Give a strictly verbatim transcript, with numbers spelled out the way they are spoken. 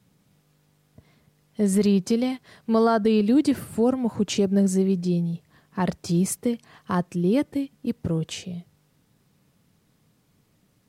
Зрители – молодые люди в формах учебных заведений, артисты, атлеты и прочие.